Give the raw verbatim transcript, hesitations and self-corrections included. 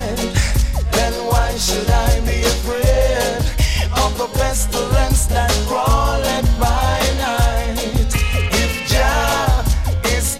then why should I be afraid of the pestilence that crawleth by night? If Jah is